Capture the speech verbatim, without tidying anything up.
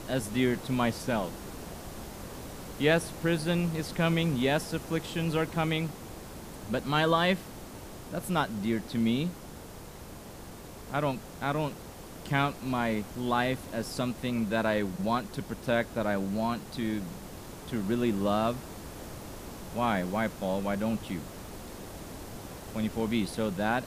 as dear to myself. Yes, prison is coming. Yes, afflictions are coming. But my life, that's not dear to me. I don't, I don't count my life as something that I want to protect, that I want to, to really love. Why? Why, Paul? Why don't you? twenty-four b, so that